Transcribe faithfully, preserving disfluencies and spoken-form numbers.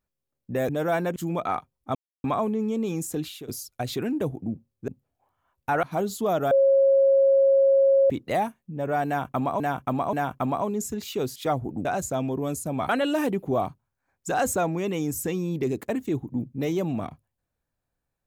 Da na ranar Juma'a a ma'aunin yanayin Celsius ashirin da hudu har zuwa ranar ɗaya na rana a ma'auna a ma'aunin Celsius sha hudu za a samu ruwan sama. Ranar Lahadi kuwa za a samu yanayin sanyi daga ƙarfe hudu na yamma